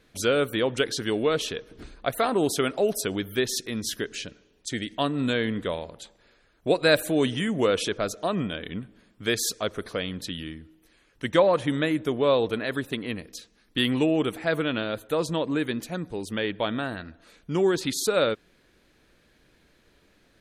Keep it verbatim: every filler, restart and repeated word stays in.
Observe the objects of your worship. I found also an altar with this inscription, to the unknown God. What therefore you worship as unknown, this I proclaim to you. The God who made the world and everything in it, being Lord of heaven and earth, does not live in temples made by man, nor is he served